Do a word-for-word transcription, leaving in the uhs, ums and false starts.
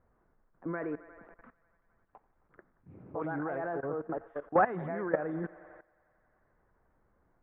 I'm ready. What are you ready for? Why are you ready?